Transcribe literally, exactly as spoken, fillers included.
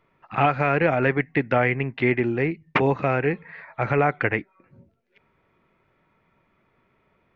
ஆகாறு அளவிட்டு தாயினுங் கேடில்லை போகாறு அகலாக் கடை.